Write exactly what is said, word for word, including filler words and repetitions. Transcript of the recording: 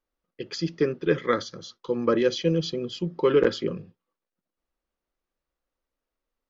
Existen tres razas, con variaciones en su coloración.